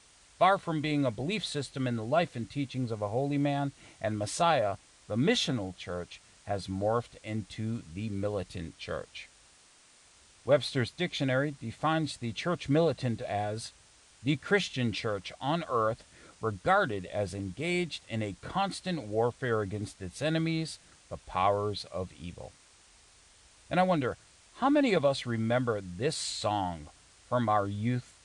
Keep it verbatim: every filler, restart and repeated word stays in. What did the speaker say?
Far from being a belief system in the life and teachings of a holy man and Messiah, the missional church has morphed into the militant church. Webster's dictionary defines the church militant as the Christian church on earth regarded as engaged in a constant warfare against its enemies, the powers of evil. And I wonder, how many of us remember this song from our youth